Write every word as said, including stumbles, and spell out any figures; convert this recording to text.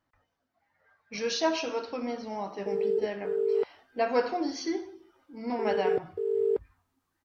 Je cherche votre maison, interrompit-elle. La voit-on d'ici ? Non, madame.